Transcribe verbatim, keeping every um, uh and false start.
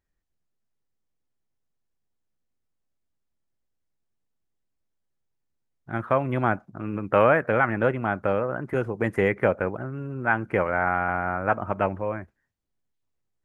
À, không, nhưng mà ừ, tớ ấy, tớ làm nhà nước nhưng mà tớ vẫn chưa thuộc biên chế, kiểu tớ vẫn đang kiểu là lao động hợp đồng thôi.